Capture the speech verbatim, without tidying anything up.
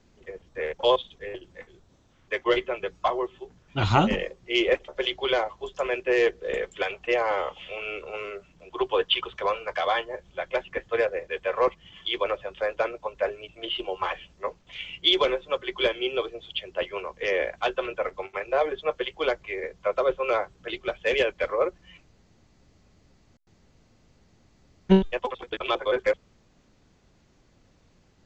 este, Oz, el, el, The Great and the Powerful. Ajá. Eh, y esta película justamente eh, plantea un, un, un grupo de chicos que van a una cabaña, la clásica historia de, de terror, y bueno, se enfrentan contra el mismísimo mal, ¿no? Y bueno, es una película de mil novecientos ochenta y uno, eh, altamente recomendable. Es una película que trataba de ser una película seria de terror.